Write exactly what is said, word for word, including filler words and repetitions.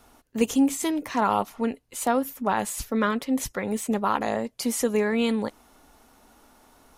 The Kingston Cutoff went southwest from Mountain Springs, Nevada to Silurian Lake.